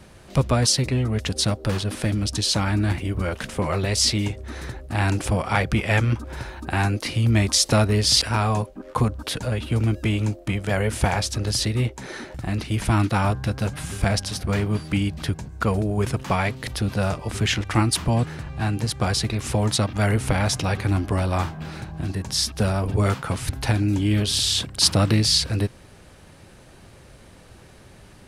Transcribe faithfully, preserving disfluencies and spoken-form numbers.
For bicycle, Richard Tupper is a famous designer. He worked for Alessi and for I B M, and he made studies how could a human being be very fast in the city, and he found out that the fastest way would be to go with a bike to the official transport, and this bicycle folds up very fast like an umbrella, and it's the work of ten years studies, and it